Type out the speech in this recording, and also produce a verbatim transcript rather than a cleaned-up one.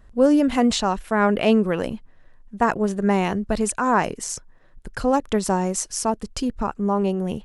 William Henshaw frowned angrily. That was the man, but his eyes. The collector's eyes sought the teapot longingly.